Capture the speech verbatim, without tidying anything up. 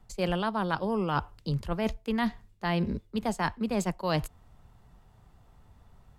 siellä lavalla olla introverttina? Tai mitä sä, miten sä koet?